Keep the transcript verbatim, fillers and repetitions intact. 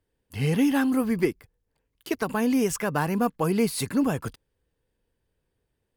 धेरै राम्रो विवेक! के तपाईँले यसका बारेमा पहिल्यै सिक्नुभएको थियो?